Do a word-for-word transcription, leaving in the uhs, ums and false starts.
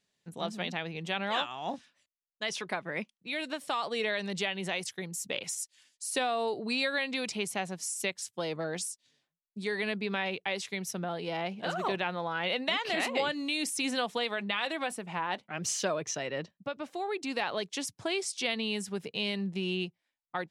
Love mm-hmm. spending time with you in general. No. Nice recovery. You're the thought leader in the Jenny's ice cream space. So we are going to do a taste test of six flavors. You're going to be my ice cream sommelier as oh, we go down the line. And then okay. there's one new seasonal flavor neither of us have had. I'm so excited. But before we do that, like just place Jenny's within the our